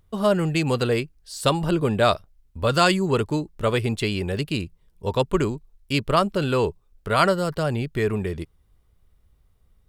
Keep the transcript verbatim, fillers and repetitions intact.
అమ్రోహా నుండి మొదలై సంభల్ గుండా బదాయూঁ వరకు ప్రవహించే ఈ నదికి ఒకప్పుడు ఈ ప్రాంతంలో ప్రాణదాత అని పేరుండేది.